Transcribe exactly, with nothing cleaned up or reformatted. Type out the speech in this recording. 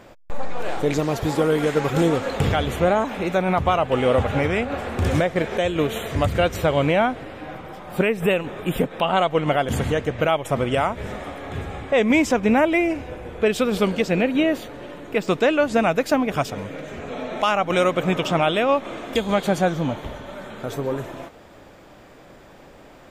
Θέλεις να μας πεις δύο λόγια για το παιχνίδι? Καλησπέρα, ήταν ένα πάρα πολύ ωραίο παιχνίδι. Μέχρι τέλους μας κράτησε αγωνία. Φρέζιντερ είχε πάρα πολύ μεγάλη ευστοχία και μπράβο στα παιδιά. Εμείς απ' την άλλη, περισσότερες ατομικές ενέργειες και στο τέλος δεν αντέξαμε και χάσαμε. Πάρα πολύ ωραίο παιχνίδι, το ξαναλέω, και έχουμε να ξανασυναντηθούμε. Ευχαριστώ πολύ.